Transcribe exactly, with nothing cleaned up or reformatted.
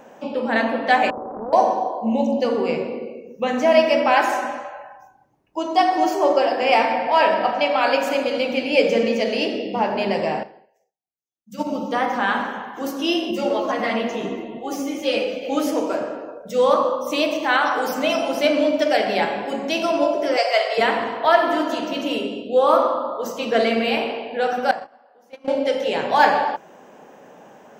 तुम्हारा कुत्ता है वो मुक्त हुए। बंजारे के पास कुत्ता खुश होकर गया और अपने मालिक से मिलने के लिए जल्दी जल्दी भागने लगा। जो कुत्ता था उसकी जो वफादारी थी उससे खुश होकर जो सेठ था उसने उसे मुक्त कर दिया, कुत्ते को मुक्त कर दिया और जो चिट्ठी थी वो उसके गले में रखकर उसे मुक्त किया और